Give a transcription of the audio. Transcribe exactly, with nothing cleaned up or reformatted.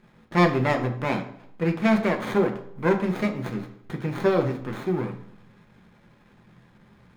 Tom did not look back, but he cast out short, broken sentences to console his pursuer.